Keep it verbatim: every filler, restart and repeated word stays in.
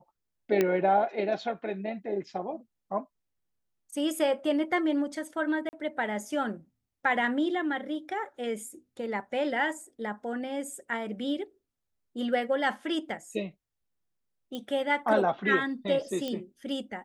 pero era, era sorprendente el sabor, ¿no? Sí, se tiene también muchas formas de preparación. Para mí la más rica es que la pelas, la pones a hervir y luego la fritas. Sí. Y queda crocante, ah, la fría. Sí, sí, sí, sí, frita.